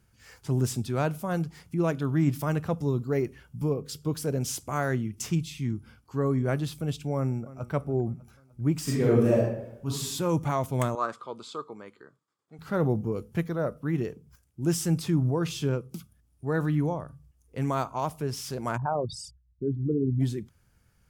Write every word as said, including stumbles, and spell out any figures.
to listen to. I'd find, if you like to read, find a couple of great books, books that inspire you, teach you, grow you. I just finished one a couple weeks ago that was so powerful in my life called The Circle Maker. Incredible book. Pick it up, read it. Listen to worship wherever you are. In my office, at my house, there's literally music.